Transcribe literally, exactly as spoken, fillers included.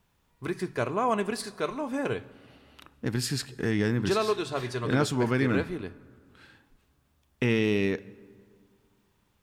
Βρίσκεις Καρλάου, αν βρίσκεις Καρλάου, φέρε. Ε, βρίσκεις, ε, γιατί δεν βρίσκεις. Και λαλό ότι ο Σάβιτς ενώ το παίχτη, ρε φίλε.